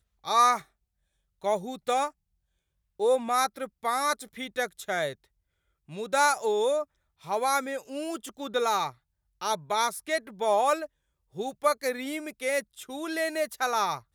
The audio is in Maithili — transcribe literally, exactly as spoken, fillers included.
आह! कहू तँ, ओ मात्र पाँच फीटक छथि मुदा ओ हवामे ऊँच कूदलाह आ बास्केटबॉल हुपक रिमकेँ छू लेने छलाह।